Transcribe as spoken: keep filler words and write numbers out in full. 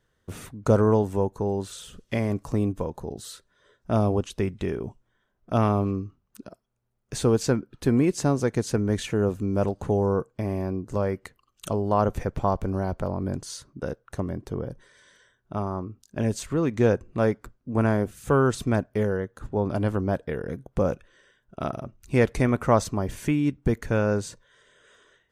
guttural vocals and clean vocals, uh, which they do. Um, so it's a to me it sounds like it's a mixture of metalcore and like a lot of hip hop and rap elements that come into it. Um, and it's really good. Like when I first met Eric, well, I never met Eric, but uh, he had came across my feed because